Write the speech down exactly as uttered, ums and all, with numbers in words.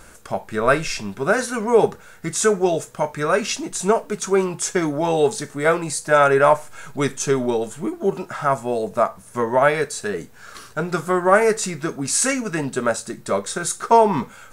population. But there's the rub. It's a wolf population. It's not between two wolves. If we only started off with two wolves, we wouldn't have all that variety. And the variety that we see within domestic dogs has come